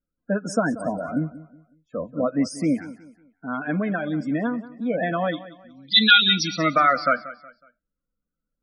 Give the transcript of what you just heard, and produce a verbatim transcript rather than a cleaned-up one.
But at the same time, sure, like this singer, uh, and we know Lindsay now, yeah. and I didn't know Lindsay from a bar of soap.